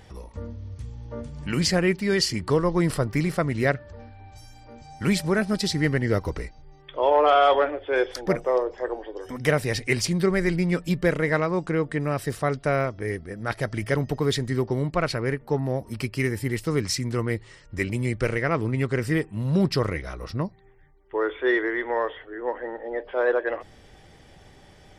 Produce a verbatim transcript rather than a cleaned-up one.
Luis Aretio es psicólogo infantil y familiar. Luis, buenas noches y bienvenido a COPE. Hola, buenas noches, encantado bueno, de estar con vosotros. Gracias. El síndrome del niño hiperregalado, creo que no hace falta eh, más que aplicar un poco de sentido común para saber cómo y qué quiere decir esto del síndrome del niño hiperregalado, un niño que recibe muchos regalos, ¿no? Pues sí, vivimos, vivimos en, en esta era que nos